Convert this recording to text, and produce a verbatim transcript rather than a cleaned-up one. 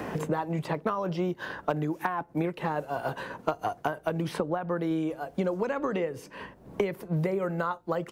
It's that new technology, a new app, Meerkat, a, a, a, a new celebrity, uh, you know, whatever it is, if they are not likely